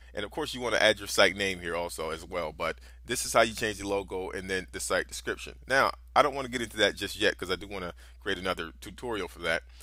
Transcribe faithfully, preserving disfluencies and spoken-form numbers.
And of course you want to add your site name here also as well, but this is how you change the logo and then the site description. Now I don't want to get into that just yet because I do want to create another tutorial for that,